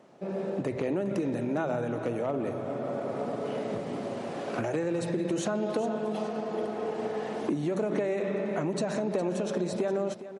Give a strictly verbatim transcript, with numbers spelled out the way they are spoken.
de que no entienden nada de lo que yo hable. Hablaré del Espíritu Santo y yo creo que a mucha gente, a muchos cristianos,